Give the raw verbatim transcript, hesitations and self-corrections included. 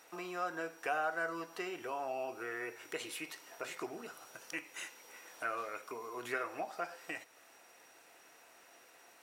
Mignonne Carlotte est longue. Puis ainsi de suite, bah, jusqu'au bout. Là. Alors, au bout d'un moment, ça.